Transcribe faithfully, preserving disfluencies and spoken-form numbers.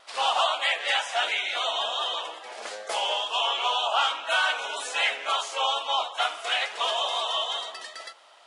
Cojones le ha salido, todos los andaluces no somos tan frescos.